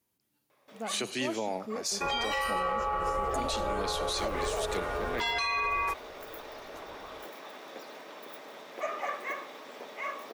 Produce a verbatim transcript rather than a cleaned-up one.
Survivant à cette offre, continua son service jusqu'à la retraite.